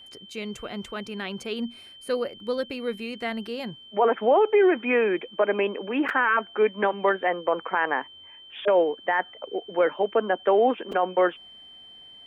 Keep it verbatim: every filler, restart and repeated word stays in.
June in twenty nineteen. So will it be reviewed then again? Well, it will be reviewed, but I mean, we have good numbers in Buncrana. So that we're hoping that those numbers